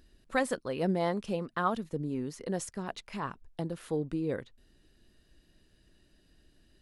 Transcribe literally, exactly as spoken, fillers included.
Presently a man came out of the mews in a Scotch cap and a full beard.